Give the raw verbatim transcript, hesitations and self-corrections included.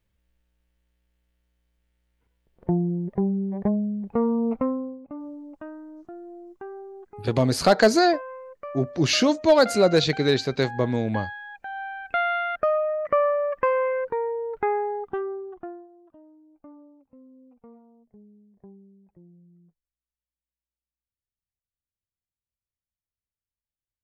ובמשחק הזה, הוא, הוא שוב פורץ לדשא כדי להשתתף במהומה.